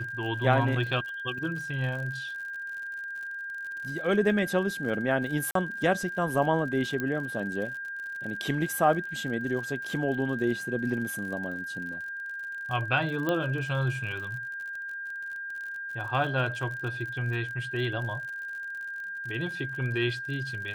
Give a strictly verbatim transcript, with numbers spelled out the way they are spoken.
Doğduğun Yani andaki adam olabilir misin ya hiç? öyle demeye çalışmıyorum. Yani insan gerçekten zamanla değişebiliyor mu sence? Yani kimlik sabit bir şey midir yoksa kim olduğunu değiştirebilir misin zaman içinde? Abi ben yıllar önce şunu düşünüyordum. Ya hala çok da fikrim değişmiş değil ama benim fikrim değiştiği için benim